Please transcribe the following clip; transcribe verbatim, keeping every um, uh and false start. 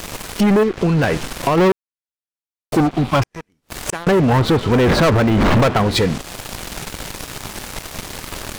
तिमीले उनलाई अलौकिक उपस्थिति चाँडै महसुस हुनेछ भनी बताउँछिन्।